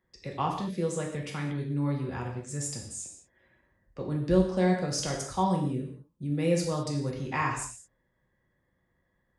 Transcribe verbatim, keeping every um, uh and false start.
It often feels like they're trying to ignore you out of existence. But when Bill Clerico starts calling you, you may as well do what he asks.